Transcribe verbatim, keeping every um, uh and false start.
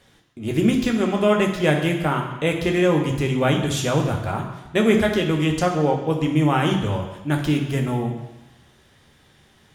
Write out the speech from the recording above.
Githimi kimwe muthondeki angika ekirire ugitiri wa indo cia uthaka ni gwika kindu gitagwo uthimi wa indo na kingeno.